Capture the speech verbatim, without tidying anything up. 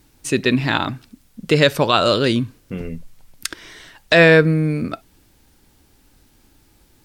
til den her, det her forræderi. Mm. Øhm,